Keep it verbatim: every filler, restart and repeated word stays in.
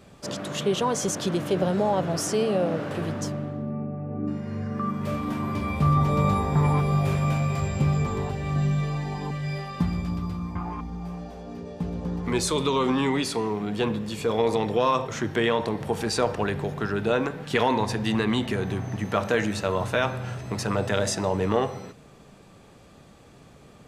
Ce qui touche les gens et c'est ce qui les fait vraiment avancer euh, plus vite. Mes sources de revenus, oui, sont, viennent de différents endroits. Je suis payé en tant que professeur pour les cours que je donne, qui rentrent dans cette dynamique de, du partage du savoir-faire, donc ça m'intéresse énormément.